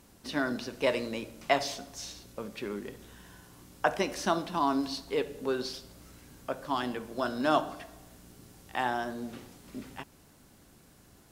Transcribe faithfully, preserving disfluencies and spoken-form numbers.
in terms of getting the essence of Julia. I think sometimes it was a kind of one note, and